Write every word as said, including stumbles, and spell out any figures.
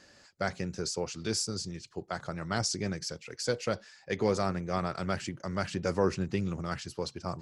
back into social distance, and you need to put back on your mask again, et cetera, et cetera. It goes on and on. I'm actually, I'm actually diverging at England when I'm actually supposed to be talking